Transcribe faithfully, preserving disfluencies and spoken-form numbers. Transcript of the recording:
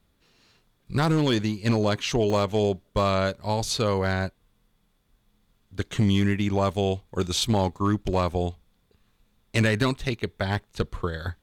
not only the intellectual level, but also at the community level or the small group level. And I don't take it back to prayer.